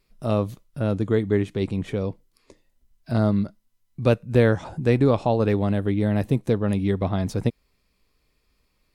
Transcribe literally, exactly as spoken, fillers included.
of uh, the Great British Baking Show. Um, but they're they do a holiday one every year, and I think they run a year behind. So I think